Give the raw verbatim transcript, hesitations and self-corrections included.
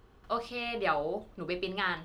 โอเคเดี๋ยวหนูไปปริ้นงาน